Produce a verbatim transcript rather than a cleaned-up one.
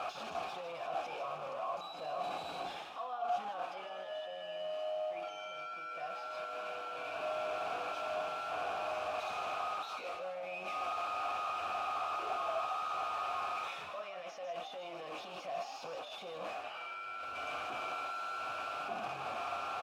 doing an update on the R O D, so I'll launch an update on it showing you the three D printing crew test. Just get ready. Oh yeah, and I said I'd show you the key test switch too.